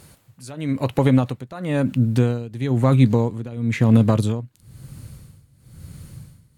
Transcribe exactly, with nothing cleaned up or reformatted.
Zanim odpowiem na to pytanie, d- dwie uwagi, bo wydają mi się one bardzo